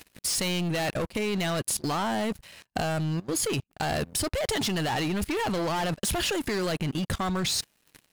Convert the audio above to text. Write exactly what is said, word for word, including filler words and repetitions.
saying that, okay, now it's live. Um, we'll see. Uh, so pay attention to that. You know, if you have a lot of, especially if you're like an e-commerce